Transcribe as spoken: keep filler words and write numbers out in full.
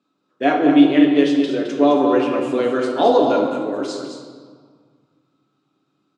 That will be in addition to their twelve original flavors, all of them, of course,